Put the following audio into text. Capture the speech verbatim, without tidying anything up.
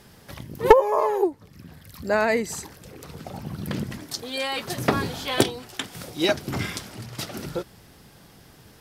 Woo! Nice. Yeah, he puts mine to shame. Yep.